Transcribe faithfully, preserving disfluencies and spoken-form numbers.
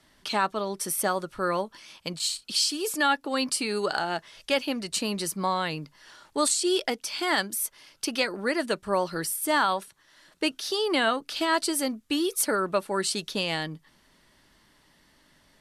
capital to sell the pearl, and sh she's not going to uh, get him to change his mind. Well, she attempts to get rid of the pearl herself, but Kino catches and beats her before she can.